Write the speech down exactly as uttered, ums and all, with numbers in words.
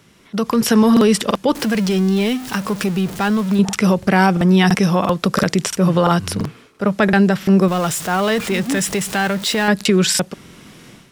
Dokonca mohlo ísť o potvrdenie ako keby panovníckeho práva nejakého autokratického vládcu. Propaganda fungovala stále, tie cez tie stáročia, či už sa